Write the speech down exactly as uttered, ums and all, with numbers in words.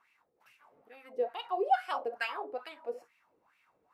Я где-то уехал, тогда он потом...